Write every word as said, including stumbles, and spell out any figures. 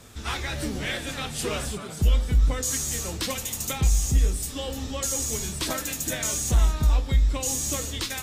I got two hands and I trust him. One's imperfect in a running bout. He a slow learner when it's turning down time. I went cold turkey now.